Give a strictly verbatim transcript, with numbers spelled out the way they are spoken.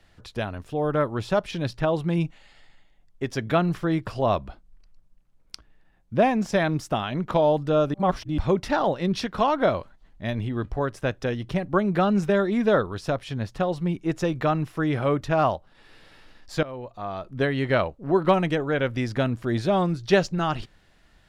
It's down in Florida. Receptionist tells me it's a gun-free club. Then Sam Stein called uh, the hotel in Chicago, and he reports that uh, you can't bring guns there either. Receptionist tells me it's a gun-free hotel. So uh, there you go. We're going to get rid of these gun-free zones, just not here.